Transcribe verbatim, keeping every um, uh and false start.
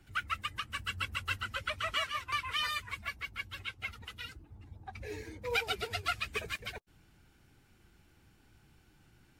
Oh my God.